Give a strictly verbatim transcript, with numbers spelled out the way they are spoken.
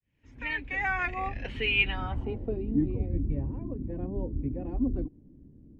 ¿Qué hago? Sí, no, sí fue bien. ¿Qué hago? ¿Qué carajo? ¿Qué carajo?